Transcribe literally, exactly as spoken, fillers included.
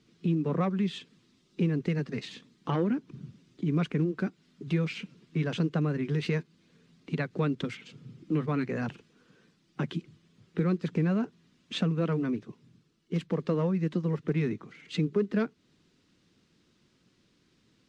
imborrables en Antena tres. Ahora, y más que nunca, Dios y la Santa Madre Iglesia dirá cuántos nos van a quedar aquí. Pero antes que nada, saludar a un amigo. Es portada hoy de todos los periódicos. Se encuentra